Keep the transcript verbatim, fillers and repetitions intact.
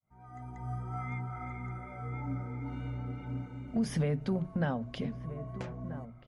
U svetu nauke.